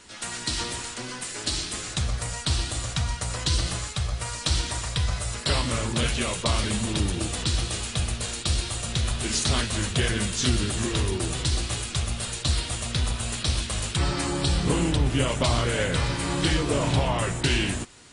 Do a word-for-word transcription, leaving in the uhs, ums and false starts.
Come and let your body move. It's time to get into the groove. Move your body, feel the heartbeat.